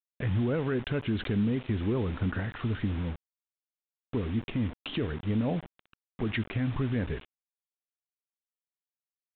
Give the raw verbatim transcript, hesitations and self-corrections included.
and whoever it touches can make his will and contract for the funeral. Well, you can't cure it, you know, but you can prevent it.